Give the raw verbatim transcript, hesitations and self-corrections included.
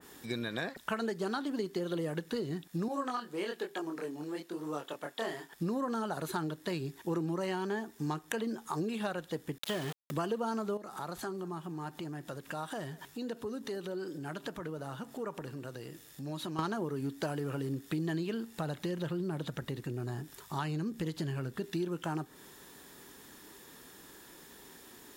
கடந்த ஜனாதிபதி தேர்தலை அடுத்து நூறு நாள் வேலை திட்டம் ஒன்றை முன்வைத்து உருவாக்கப்பட்ட நூறு நாள் அரசாங்கத்தை ஒரு முறையான மக்களின் அங்கீகாரத்தை பெற்ற வலுவானதோர் அரசாங்கமாக மாற்றியமைப்பதற்காக இந்த பொது தேர்தல் நடத்தப்படுவதாக கூறப்படுகின்றது. மோசமான ஒரு யுத்த அழிவுகளின் பின்னணியில் பல தேர்தல்கள் நடத்தப்பட்டிருக்கின்றன. ஆயினும் பிரச்சனைகளுக்கு தீர்வு காண